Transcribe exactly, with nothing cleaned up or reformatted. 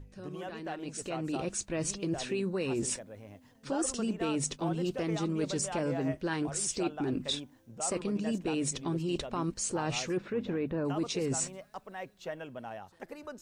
Thermodynamics can be expressed in three ways. Firstly, based on heat engine, which is Kelvin Planck's statement. Secondly, based on heat pump slash refrigerator, which is